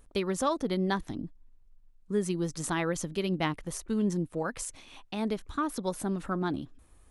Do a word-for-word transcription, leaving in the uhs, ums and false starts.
They resulted in nothing. Lizzie was desirous of getting back the spoons and forks, and if possible some of her money.